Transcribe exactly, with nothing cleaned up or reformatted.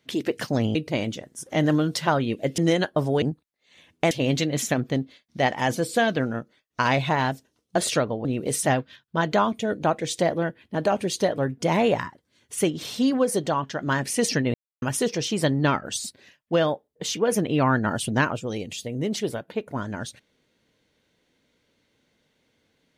keep it clean, tangents. And I'm going to tell you, and then avoiding, and tangent is something that as a Southerner, I have a struggle with you. So my doctor, Doctor Stetler, now Doctor Stetler, dad, see, he was a doctor. My sister knew him. My sister, she's a nurse. Well, she was an E R nurse, and that was really interesting. Then she was a PICC line nurse.